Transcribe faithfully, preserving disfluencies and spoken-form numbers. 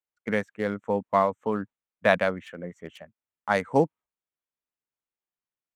Grayscale for powerful data visualization. I hope